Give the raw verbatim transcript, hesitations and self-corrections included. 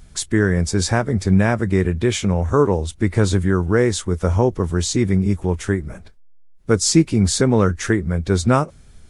experience is having to navigate additional hurdles because of your race with the hope of receiving equal treatment. But seeking similar treatment does not